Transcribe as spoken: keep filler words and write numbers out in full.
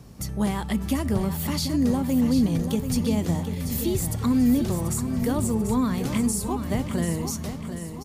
where a gaggle of fashion-loving women get together, feast on nibbles, guzzle wine and swap their clothes.